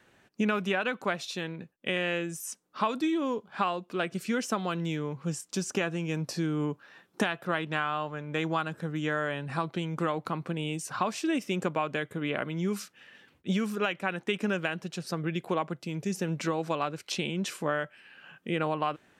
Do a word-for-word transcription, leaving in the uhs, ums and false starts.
You know, the other question is, how do you help, like if you're someone new who's just getting into tech right now and they want a career and helping grow companies, how should they think about their career? I mean, you've you've like kind of taken advantage of some really cool opportunities and drove a lot of change for, you know, a lot